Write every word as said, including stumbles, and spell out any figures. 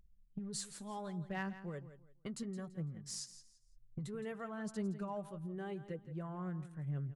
He was falling backward into nothingness, into an everlasting gulf of night that yawned for him.